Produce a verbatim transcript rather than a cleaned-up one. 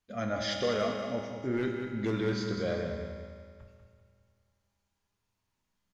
einer Steuer auf Öl gelöst werden.